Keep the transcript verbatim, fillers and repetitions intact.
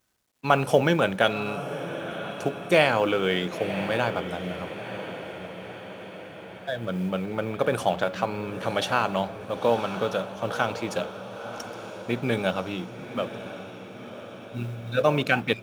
มันคงไม่เหมือนกัน ทุกแก้วเลย คงไม่ได้แบบนั้นนะครับ ใช่ เหมือน เหมือนมันก็เป็นของจากธรรม ธรรมชาติเนาะ แล้วก็มันก็จะค่อนข้างที่จะ นิดหนึ่งอะครับพี่ แบบ อืม จะต้องมีการเปลี่ยน